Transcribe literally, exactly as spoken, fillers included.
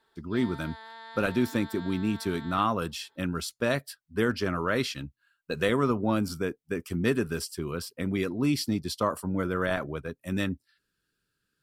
agree with him, but I do think that we need to acknowledge and respect their generation, that they were the ones that that committed this to us, and we at least need to start from where they're at with it. And then